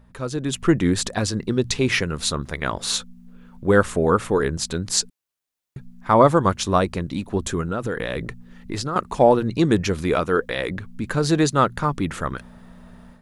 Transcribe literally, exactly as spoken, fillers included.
because it is produced as an imitation of something else. Wherefore, for instance, however much like and equal to another egg, is not called an image of the other egg because it is not copied from it.